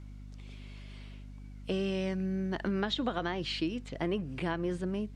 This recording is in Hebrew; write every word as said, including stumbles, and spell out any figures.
משהו ברמה האישית, אני גם יזמית,